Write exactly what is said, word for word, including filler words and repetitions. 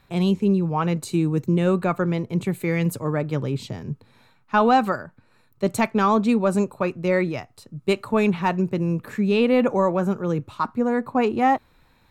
anything you wanted to with no government interference or regulation. However, the technology wasn't quite there yet. Bitcoin hadn't been created or wasn't really popular quite yet.